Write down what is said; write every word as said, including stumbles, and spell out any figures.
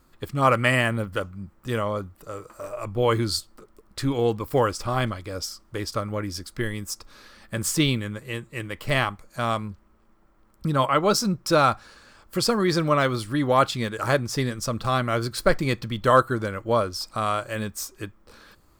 if not a man, a, you know, a, a, a boy who's too old before his time, I guess, based on what he's experienced and seen in the, in, in the camp. Um, you know, I wasn't, uh, for some reason, when I was rewatching it, I hadn't seen it in some time. I was expecting it to be darker than it was. Uh, and it's, it,